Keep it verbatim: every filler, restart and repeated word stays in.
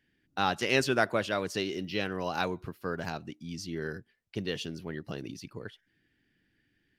Uh, to answer that question, I would say in general, I would prefer to have the easier conditions when you're playing the easy course.